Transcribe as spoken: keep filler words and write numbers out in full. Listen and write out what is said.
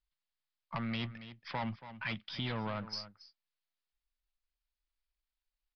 are made from IKEA rugs.